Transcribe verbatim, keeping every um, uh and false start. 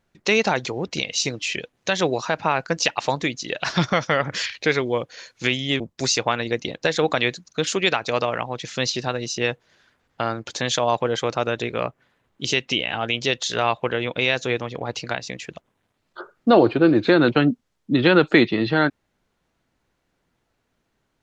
data 有点兴趣，但是我害怕跟甲方对接，这是我唯一不喜欢的一个点。但是我感觉跟数据打交道，然后去分析它的一些嗯 potential 啊，或者说它的这个一些点啊、临界值啊，或者用 A I 做一些东西，我还挺感兴趣的。那我觉得你这样的专，你这样的背景，像